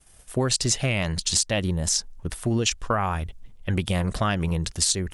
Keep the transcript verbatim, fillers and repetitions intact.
forced his hands to steadiness with foolish pride, and began climbing into the suit.